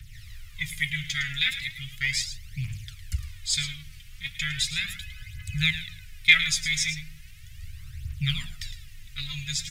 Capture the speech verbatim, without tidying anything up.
If we do turn left, it will face north. So it turns left. Now camera is facing north along this